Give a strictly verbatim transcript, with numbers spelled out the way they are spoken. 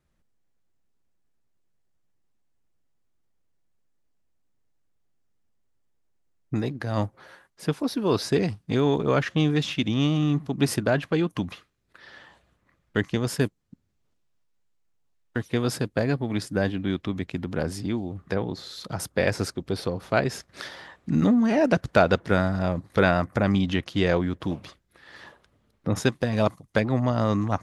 Legal. Se eu fosse você, eu, eu acho que eu investiria em publicidade para YouTube. Porque você, porque você pega a publicidade do YouTube aqui do Brasil, até os, as peças que o pessoal faz, não é adaptada para para para mídia que é o YouTube. Então você pega, ela pega uma, uma